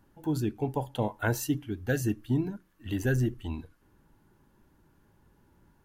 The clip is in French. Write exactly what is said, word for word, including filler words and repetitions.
Composés comportant un cycle d'azépine, les azépines.